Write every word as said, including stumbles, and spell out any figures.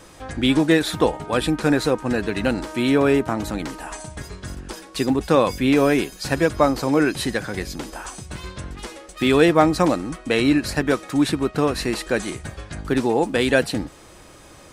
미국의 수도 워싱턴에서 보내드리는 브이오에이 방송입니다. 지금부터 브이오에이 새벽 방송을 시작하겠습니다. 브이오에이 방송은 매일 새벽 두 시부터 세 시까지, 그리고 매일 아침